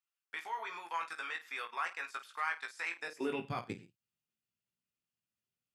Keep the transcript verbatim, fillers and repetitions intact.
Before we move on to the midfield, like and subscribe to save this little puppy.